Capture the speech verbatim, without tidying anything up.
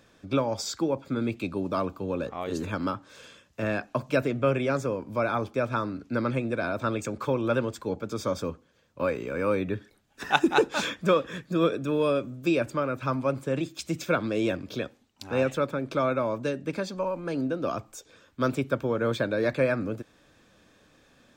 glasskåp med mycket god alkohol i, ja, i hemma. Eh, och att i början så var det alltid att han, när man hängde där, att han liksom kollade mot skåpet och sa så, oj, oj, oj, du. då, då, då vet man att han var inte riktigt framme egentligen. Nej. Men jag tror att han klarade av det. Det kanske var mängden då, att man tittar på det och kände, jag kan ju ändå inte...